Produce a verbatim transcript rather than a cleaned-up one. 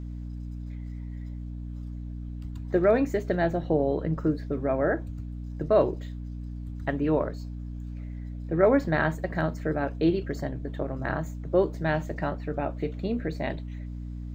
The rowing system as a whole includes the rower, the boat, and the oars. The rower's mass accounts for about eighty percent of the total mass, the boat's mass accounts for about fifteen percent,